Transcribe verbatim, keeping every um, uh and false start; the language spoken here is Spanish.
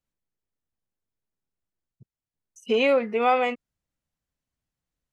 Sí, últimamente.